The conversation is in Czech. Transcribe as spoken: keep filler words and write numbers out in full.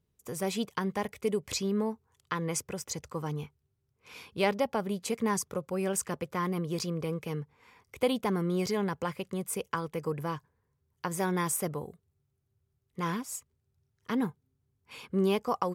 zažít Antarktidu přímo a nezprostředkovaně. Jarda Pavlíček nás propojil s kapitánem Jiřím Denkem, který tam mířil na plachetnici Altego dva a vzal nás sebou. Nás? Ano. Mě jako